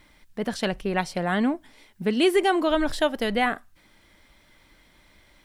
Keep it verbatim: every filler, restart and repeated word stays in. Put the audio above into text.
בטח של הקהילה שלנו, ולי זה גם גורם לחשוב, אתה יודע,